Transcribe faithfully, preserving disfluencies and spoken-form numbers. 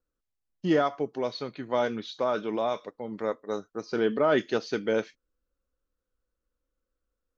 que é a população que vai no estádio lá para comprar, para celebrar, e que a C B F